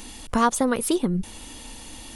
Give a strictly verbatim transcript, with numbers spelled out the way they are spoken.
Perhaps I might see him.